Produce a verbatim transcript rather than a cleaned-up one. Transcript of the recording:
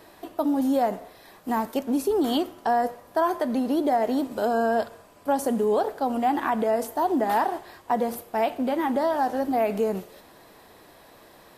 Pengujian. Nah, kit di sini uh, telah terdiri dari uh, prosedur, kemudian ada standar, ada spek, dan ada larutan reagen.